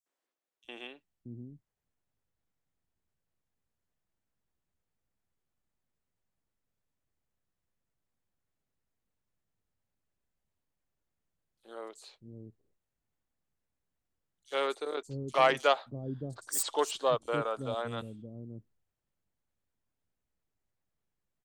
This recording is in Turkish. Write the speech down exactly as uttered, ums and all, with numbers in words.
Hı hı. Hı hı. Evet. Evet. Evet, evet. Evet, evet. Gayda. Gayda. İskoçlardı herhalde, İskoçlar'da aynen. herhalde aynen.